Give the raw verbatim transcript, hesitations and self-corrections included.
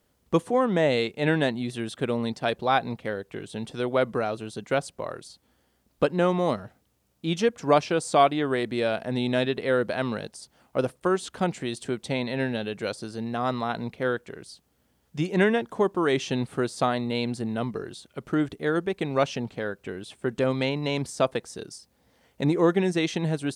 Before May, Internet users could only type Latin characters into their web browser's address bars. But no more. Egypt, Russia, Saudi Arabia, and the United Arab Emirates are the first countries to obtain Internet addresses in non-Latin characters. The Internet Corporation for Assigned Names and Numbers approved Arabic and Russian characters for domain name suffixes, and the organization has received